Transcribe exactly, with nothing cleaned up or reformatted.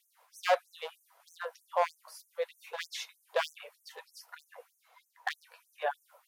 Suddenly, Mister Fox made a flashing dive to the sky, and looking down,